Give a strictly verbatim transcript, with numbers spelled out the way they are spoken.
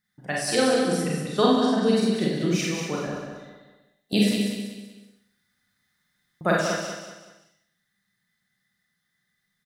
просела из революционных событий предыдущего года. И... Большой.